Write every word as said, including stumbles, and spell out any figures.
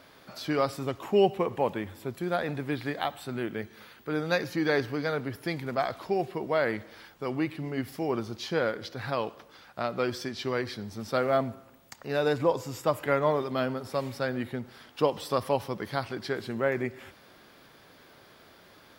to us as a corporate body. So do that individually, absolutely. But in the next few days, we're going to be thinking about a corporate way that we can move forward as a church to help uh, those situations. And so, um, you know, there's lots of stuff going on at the moment. Some saying you can drop stuff off at the Catholic Church in Rayleigh.